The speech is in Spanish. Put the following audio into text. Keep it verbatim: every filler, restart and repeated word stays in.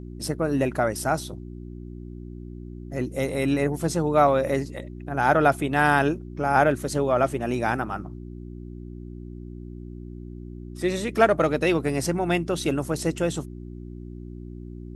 Ese con el del cabezazo. Él, él, él fuese jugado, él- eh, claro, la final, claro, él fuese jugado la final y gana, mano. Sí, sí, sí, claro, pero que te digo que en ese momento, si él no fuese hecho eso,